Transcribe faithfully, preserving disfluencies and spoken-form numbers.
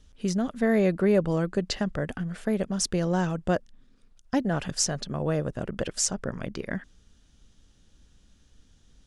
He's not very agreeable or good-tempered. I'm afraid it must be allowed, but I'd not have sent him away without a bit of supper, my dear."